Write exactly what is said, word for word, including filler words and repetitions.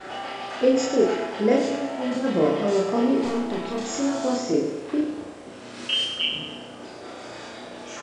Instead, let's think about our commitment to keep Singapore safe.